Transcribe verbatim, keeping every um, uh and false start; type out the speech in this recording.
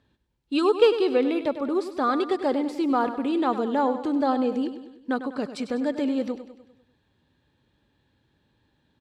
యూకేకి వెళ్ళేటప్పుడు స్థానిక కరెన్సీ మార్పిడి నా వల్ల అవుతుందా అనేది నాకు ఖచ్చితంగా తెలియదు.